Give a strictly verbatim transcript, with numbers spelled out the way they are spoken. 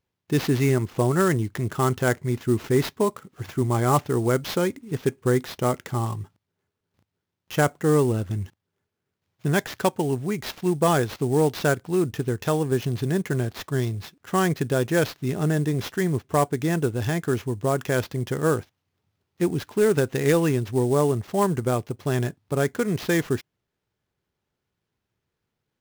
This is E M Foner, and you can contact me through Facebook or through my author website, if it breaks dot com. Chapter eleven. The next couple of weeks flew by as the world sat glued to their televisions and internet screens, trying to digest the unending stream of propaganda the hankers were broadcasting to Earth. It was clear that the aliens were well informed about the planet, but I couldn't say for sure.